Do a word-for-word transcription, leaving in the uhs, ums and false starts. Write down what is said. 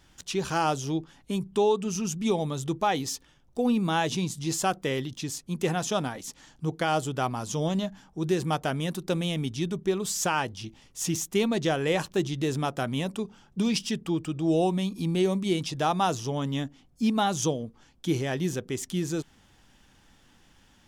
raso em todos os biomas do país, com imagens de satélites internacionais. No caso da Amazônia, o desmatamento também é medido pelo S A D, Sistema de Alerta de Desmatamento do Instituto do Homem e Meio Ambiente da Amazônia, IMAZON, que realiza pesquisas